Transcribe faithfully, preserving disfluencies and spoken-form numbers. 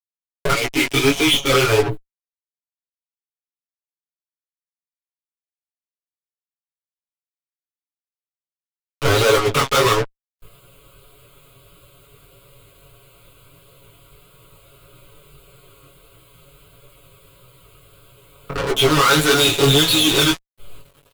Aí tem toda essa história, velho. Mas era muito apelão. Demais, ele, ele antes de. Ele